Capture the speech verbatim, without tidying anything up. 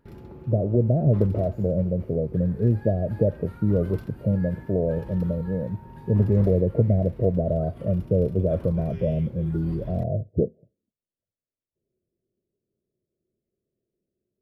that would not have been possible in Link's Awakening is that depth of field which became Link's floor in the main room. In the Game Boy, they could not have pulled that off, and so it was also not done in the uh, Switch.